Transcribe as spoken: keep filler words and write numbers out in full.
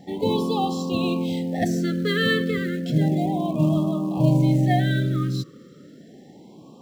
گذاشتی دست برگرد کنارم عزیزم.